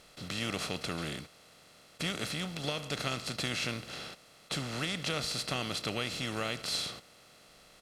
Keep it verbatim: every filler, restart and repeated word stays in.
beautiful to read. If you, if you love the Constitution, to read Justice Thomas the way he writes,